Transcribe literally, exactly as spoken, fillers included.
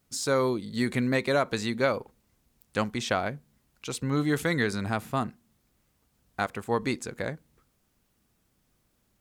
so you can make it up as you go. Don't be shy. Just move your fingers and have fun. After four beats, okay?